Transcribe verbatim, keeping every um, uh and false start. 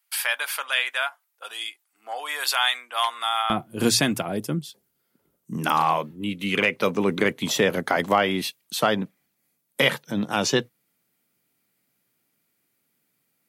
verder verleden, dat die mooier zijn dan uh, recente items? Nou, niet direct, dat wil ik direct niet zeggen. Kijk, wij zijn echt een A Z